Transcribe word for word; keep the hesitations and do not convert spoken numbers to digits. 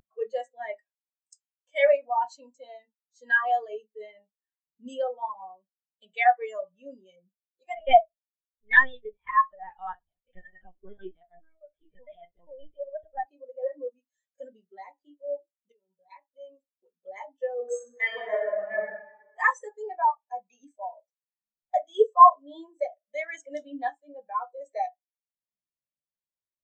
with just like Kerry Washington, Shania Lathan, Nia Long, and Gabrielle Union, you're gonna get not even half of that audience because it's a completely different movie. Because when we deal with the Black People Together movie, it's gonna be black people doing black things with black jokes and whatever. That's the thing about a default. A default means that there is gonna be nothing about this that